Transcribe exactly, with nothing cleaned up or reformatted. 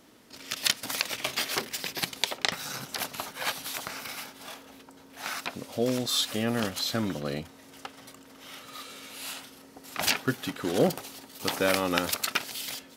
The whole scanner assembly. Pretty cool. Put that on a